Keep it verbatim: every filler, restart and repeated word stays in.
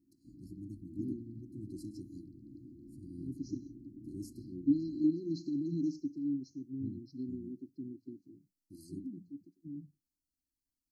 واخد بالك ممكن ما توصلش لحاجه مفيش ريسك وليه استخدامها ريسك تاني مش مضمون مش ضامن انت بتعمل فيه بالظبط